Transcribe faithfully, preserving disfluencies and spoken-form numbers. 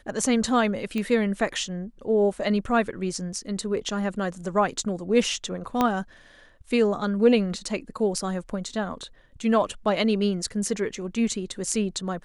At the same time, if you fear infection, or for any private reasons into which I have neither the right nor the wish to inquire, feel unwilling to take the course I have pointed out, do not by any means consider it your duty to accede to my